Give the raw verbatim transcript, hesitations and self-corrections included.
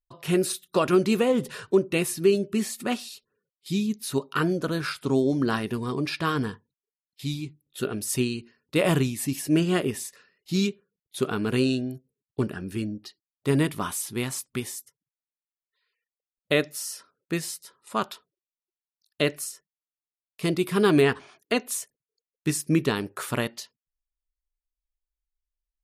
kennst Gott und die Welt und deswegen bist weg. Hi zu andere Stromleitungen und Sterne. Hi zu am See, der ein riesiges Meer is. Hi zu am Regen und am Wind, der net was wärst bist. Etz bist fort. Etz kennt die keiner mehr. Etz bist mit deinem Gfrett